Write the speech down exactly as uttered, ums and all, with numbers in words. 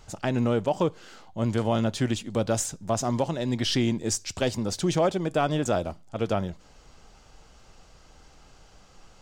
Eine neue Woche und wir wollen natürlich über das, was am Wochenende geschehen ist, sprechen. Das tue ich heute mit Daniel Seider. Hallo Daniel.